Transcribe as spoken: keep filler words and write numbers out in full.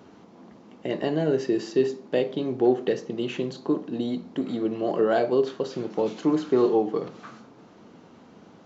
an analysis says packing both destinations could lead to even more arrivals for Singapore through spillover